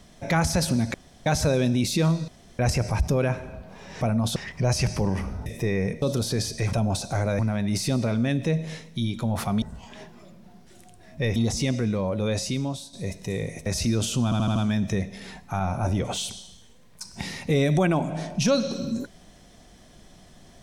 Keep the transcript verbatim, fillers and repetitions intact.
casa es una casa de bendición. Gracias, pastora, para nosotros. Gracias por este, nosotros es, estamos agradecidos. Una bendición realmente, y como familia, eh, siempre lo, lo decimos, este, he sido sumamente a, a Dios. Eh, bueno, yo